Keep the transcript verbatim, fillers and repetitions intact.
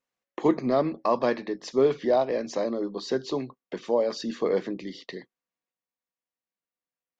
Putnam arbeitete zwölf Jahre an seiner Übersetzung, bevor er sie veröffentlichte.